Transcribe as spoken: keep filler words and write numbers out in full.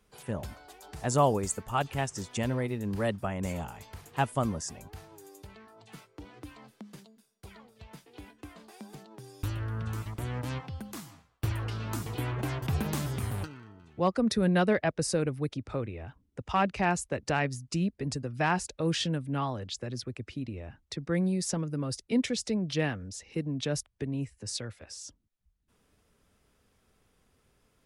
film. As always, the podcast is generated and read by an A I. Have fun listening. Welcome to another episode of Wikipedia, the podcast that dives deep into the vast ocean of knowledge that is Wikipedia to bring you some of the most interesting gems hidden just beneath the surface.